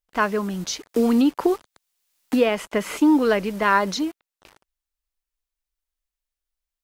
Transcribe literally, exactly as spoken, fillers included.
inacreditavelmente único, e esta singularidade